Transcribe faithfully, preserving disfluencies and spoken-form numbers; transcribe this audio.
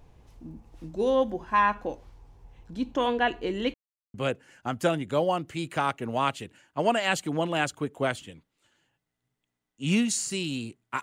But I'm telling you, go on Peacock and watch it. I want to ask you one last quick question. You see, I,